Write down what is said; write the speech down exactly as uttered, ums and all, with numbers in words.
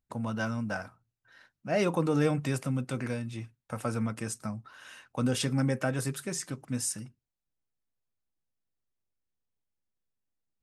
Incomodar não dá. É eu quando eu leio um texto muito grande pra fazer uma questão. Quando eu chego na metade, eu sempre esqueci que eu comecei.